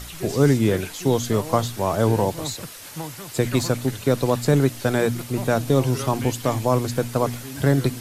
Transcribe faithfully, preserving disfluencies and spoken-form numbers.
kun öljyn suosio kasvaa Euroopassa. Tsekissä tutkijat ovat selvittäneet, mitä teollisuushampusta valmistettavat trendikkäät